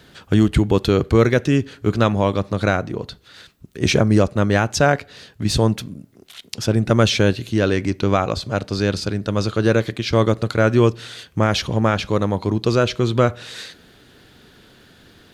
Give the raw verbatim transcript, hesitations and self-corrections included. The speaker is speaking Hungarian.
a YouTube-ot pörgeti, ők nem hallgatnak rádiót. És emiatt nem játsszák, viszont szerintem ez se egy kielégítő válasz, mert azért szerintem ezek a gyerekek is hallgatnak rádiót, más, ha máskor nem, akkor utazás közben.